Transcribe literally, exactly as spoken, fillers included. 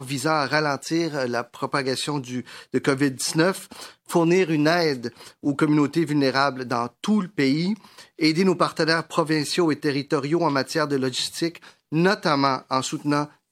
visant à ralentir la propagation du, de covid dix-neuf, fournir une aide aux communautés vulnérables dans tout le pays, aider nos partenaires provinciaux et territoriaux en matière de logistique, notamment en soutenant